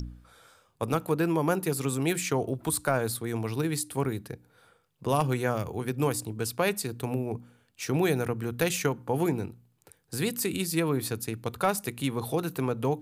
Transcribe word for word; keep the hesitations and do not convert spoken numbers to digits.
Однак в один момент я зрозумів, що упускаю свою можливість творити. Благо я у відносній безпеці, тому чому я не роблю те, що повинен? Звідси і з'явився цей подкаст, який виходитиме до